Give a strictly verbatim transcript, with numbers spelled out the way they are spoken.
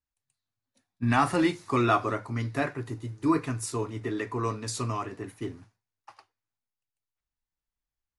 Nathalie collabora come interprete di due canzoni delle colonne sonore del film.